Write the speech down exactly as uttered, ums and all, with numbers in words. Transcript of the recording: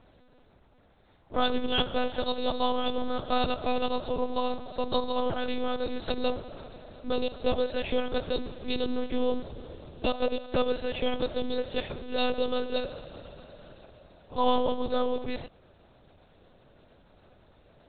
وعن ابن عباس رضي الله عنهما قال قال رسول الله صلى الله عليه وآله وسلم من اقتبس شعبة من النجوم فقد اقتبس شعبة من السحر لا تمل. رواه أبو داود.